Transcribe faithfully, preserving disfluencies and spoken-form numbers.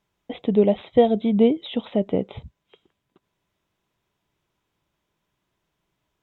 reste de la sphère d'idées sur sa tête.